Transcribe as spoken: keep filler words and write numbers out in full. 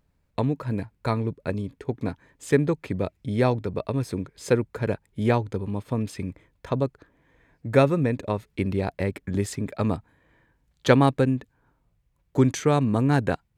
ꯑꯃꯨꯛ ꯍꯟꯅ ꯀꯥꯡꯂꯨꯞ ꯑꯅꯤ ꯊꯣꯛꯅ ꯁꯦꯝꯗꯣꯛꯈꯤꯕ ꯌꯥꯎꯗꯕ ꯑꯃꯁꯨꯡ ꯁꯔꯨꯛ ꯈꯔ ꯌꯥꯎꯗꯕ ꯃꯐꯝꯁꯤꯡ ꯊꯕꯛ ꯒꯚꯔꯃꯦꯟꯠ ꯑꯣꯐ ꯏꯟꯗꯤꯌꯥ ꯑꯦꯛ ꯂꯤꯁꯤꯡ ꯑꯃ ꯆꯃꯥꯄꯟ ꯀꯨꯟꯊ꯭ꯔꯥ ꯃꯉꯥꯗ